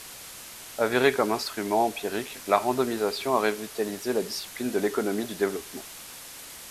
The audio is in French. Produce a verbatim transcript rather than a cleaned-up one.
Avérée comme instrument empirique, la randomisation a revitalisé la discipline de l'économie du développement.